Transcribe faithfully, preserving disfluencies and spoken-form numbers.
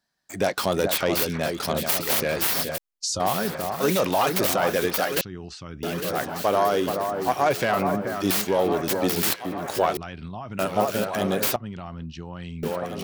that kind of chasing that kind of success side. I think I'd like to say that it's actually also the impact, but I I found this role of this business quite late in life, and, and it's something that I'm enjoying